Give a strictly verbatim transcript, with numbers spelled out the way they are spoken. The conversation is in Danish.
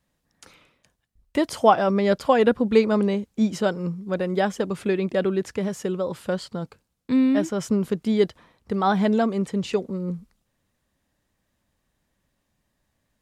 Det tror jeg, men jeg tror, et af problemerne i sådan, hvordan jeg ser på flytning, det er, at du lidt skal have selvværdet først nok. Mm. Altså sådan, fordi at det meget handler om intentionen.